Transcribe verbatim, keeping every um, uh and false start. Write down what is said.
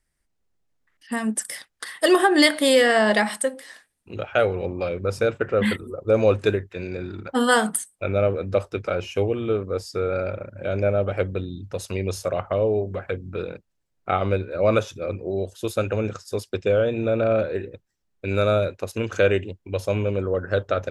فهمتك. المهم لاقي آه، راحتك. بحاول والله، بس هي الفكرة في ال- زي ما قلت لك ان ال... الضغط. ان انا الضغط بتاع الشغل بس، آه، يعني انا بحب التصميم الصراحة، وبحب اعمل وانا ش... وخصوصا كمان الاختصاص بتاعي ان انا ان انا تصميم خارجي، بصمم الواجهات بتاعت